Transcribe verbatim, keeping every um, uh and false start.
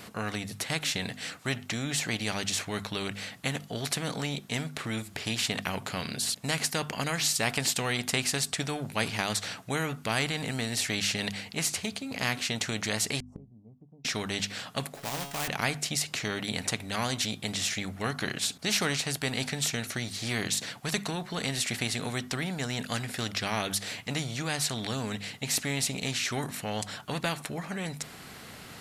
early detection, reduce radiologist workload, and ultimately improve patient outcomes. Next up on our second story takes us to the White House, where the Biden administration is taking action to address a shortage of qualified I T security and technology industry workers. This shortage has been a concern for years, with the global industry facing over three million unfilled jobs and the U S alone experiencing a shortfall of about four hundred